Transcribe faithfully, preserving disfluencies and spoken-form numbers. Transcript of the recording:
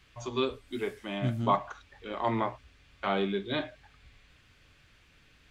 üretmeye Hı hı. bak, e, anlat hikayeleri.